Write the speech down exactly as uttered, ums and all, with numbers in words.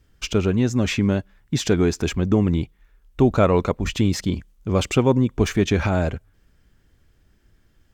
szczerze nie znosimy i z czego jesteśmy dumni. Tu Karol Kapuściński, Wasz przewodnik po świecie H R.